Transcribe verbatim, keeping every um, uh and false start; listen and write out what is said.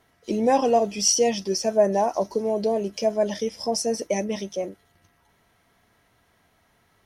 Il meurt lors du siège de Savannah en commandant les cavaleries françaises et américaines.